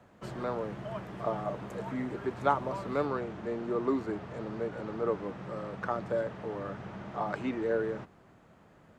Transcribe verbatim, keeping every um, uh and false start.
Muscle memory. Um, if you if it's not muscle memory, then you'll lose it in the mid, in the middle of a uh, contact or uh, heated area.